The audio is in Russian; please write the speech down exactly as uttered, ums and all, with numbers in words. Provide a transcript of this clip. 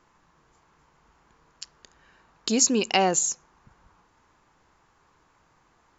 kiss me ass